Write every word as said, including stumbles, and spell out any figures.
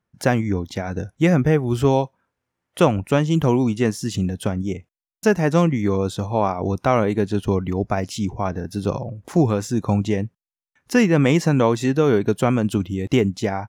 赞誉有加的，也很佩服说这种专心投入一件事情的专业。在台中旅游的时候啊，我到了一个叫做留白计划的这种复合式空间，这里的每一层楼其实都有一个专门主题的店家，